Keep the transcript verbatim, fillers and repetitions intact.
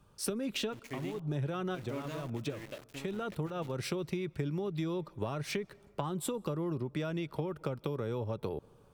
સમીક્ષક અમોદ મહેરાના જણાવ્યા મુજબ છેલ્લા થોડા વર્ષોથી ફિલ્મોદ્યોગ વાર્ષિક પાંચસો કરોડ રૂપિયાની ખોટ કરતો રહ્યો હતો.